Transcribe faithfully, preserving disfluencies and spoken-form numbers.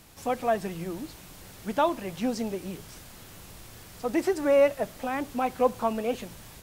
fertilizer used without reducing the yields. So this is where a plant microbe combination